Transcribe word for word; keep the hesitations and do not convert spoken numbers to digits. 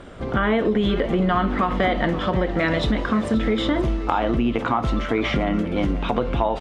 I lead the nonprofit and public management concentration. I lead a concentration in public policy